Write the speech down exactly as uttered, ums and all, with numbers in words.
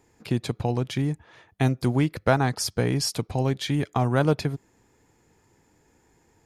key topology and the weak Banach space topology are relatively